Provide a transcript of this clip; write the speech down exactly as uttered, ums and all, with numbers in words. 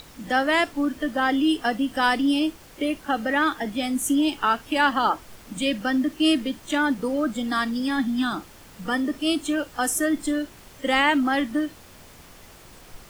दवै पुर्तगाली अधिकारियें ते खबरां एजेंसियें आखेआ हा जे बंधकें बिच्चां दो जनानियां हियां। बंधकें च असल च त्रै मर्द